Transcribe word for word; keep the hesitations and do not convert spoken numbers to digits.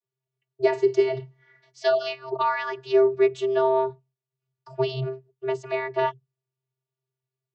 Yes, it did. So you are like the original Queen, Miss America?